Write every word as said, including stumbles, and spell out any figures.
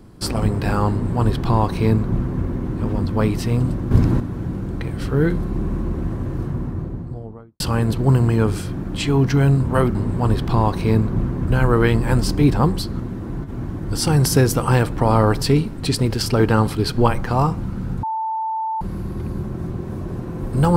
Slowing down. One is parking. The other one's waiting. Get through. More road signs warning me of children. Road one is parking. Narrowing and speed humps. The sign says that I have priority. Just need to slow down for this white car.